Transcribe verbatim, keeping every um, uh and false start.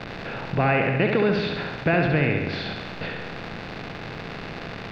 by Nicholas Basmanes.